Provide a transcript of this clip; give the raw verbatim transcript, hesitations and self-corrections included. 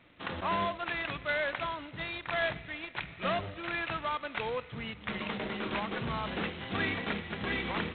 All the little birds on Jaybird Street love to hear the robin go tweet, tweet, tweet, rockin' Robin, tweet, tweet.